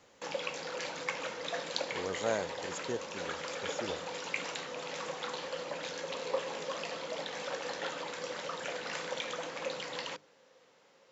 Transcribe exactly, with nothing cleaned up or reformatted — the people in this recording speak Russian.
Уважаем, респект тебе, спасибо.